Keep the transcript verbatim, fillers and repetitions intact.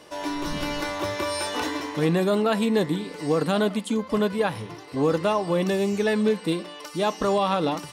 वैनगंगा ही नदी वर्धा नदीची उपनदी आहे। वर्धा वैनगंगेला मिळते। या प्रवाहाला